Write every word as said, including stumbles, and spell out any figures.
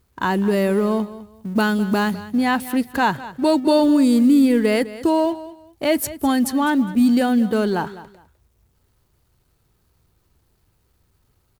àlò ẹ̀rọ gbangba ní Áfíríkà. Gbogbo ohun ìní rẹ̀ tó eight point one billion dollars.